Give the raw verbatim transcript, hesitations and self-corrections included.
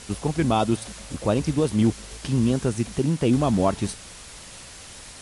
Dos confirmados e quarenta e duas mil quinhentas e trinta e uma mortes